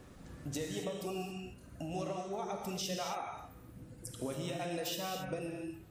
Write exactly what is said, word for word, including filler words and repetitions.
جريمة مروعة شنعاء، وهي أن شابا